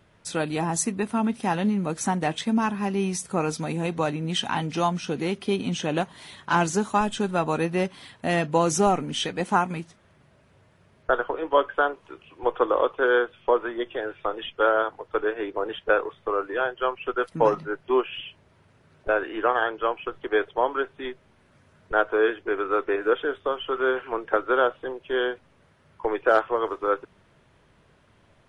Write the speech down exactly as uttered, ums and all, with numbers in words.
استرالیا هستید بفهمید که الان این واکسن در چه مرحله است، کارآزمایی‌های بالینیش انجام شده که انشالله عرضه خواهد شد و وارد بازار میشه. بفرمایید. بله خب این واکسن مطالعات فاز یک انسانیش و مطالعه حیوانیش در استرالیا انجام شده. فاز دوش در ایران انجام شد که به اتمام رسید. نتایج به وزارت بهداشت ارسال شده. منتظر هستیم که کمیته اخلاق وزارت